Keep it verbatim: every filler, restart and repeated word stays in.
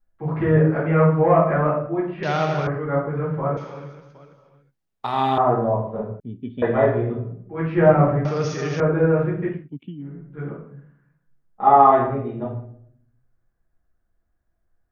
Porque a minha avó, ela odiava jogar coisa fora. Ah, nossa, imagino. Odiava. Então, assim, eu já já entendi um pouquinho, entendeu? Ah, entendi. Não.